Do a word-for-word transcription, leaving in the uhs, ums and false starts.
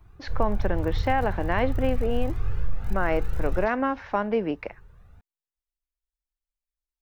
Dus komt er in gesellige nijsbrief yn mei it programma fan dy wike.